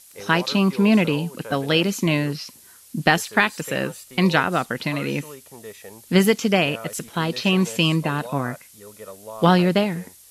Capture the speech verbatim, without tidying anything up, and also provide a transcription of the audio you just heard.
Supply chain community with the latest news, best practices, and job opportunities. Visit today at supply chain scene dot org. While you're there,